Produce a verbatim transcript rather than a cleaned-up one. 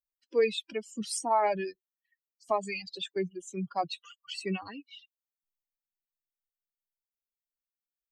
depois, para forçar, fazem estas coisas assim um bocado desproporcionais.